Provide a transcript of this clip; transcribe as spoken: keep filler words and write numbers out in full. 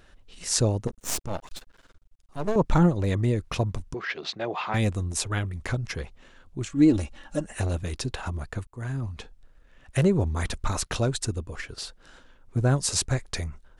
he saw that the spot, although apparently a mere clump of bushes no higher than the surrounding country, was really an elevated hummock of ground. Anyone might have passed close to the bushes, without suspecting